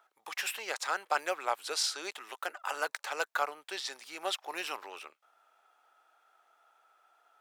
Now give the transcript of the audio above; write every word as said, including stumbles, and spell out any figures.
بہٕ چھُس نہٕ یژھان پننٮ۪و لفظو سۭتۍ لُکن الگ تھلگ کرُن تہٕ زندگی منٛز کُنُے زوٚن روزُن۔